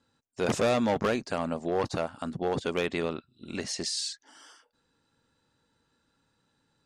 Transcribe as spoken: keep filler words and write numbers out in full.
The thermal breakdown of water and water radiolysis